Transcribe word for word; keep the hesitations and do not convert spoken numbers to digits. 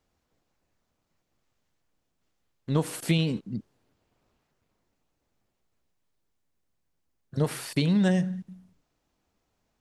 No fim, no fim, né?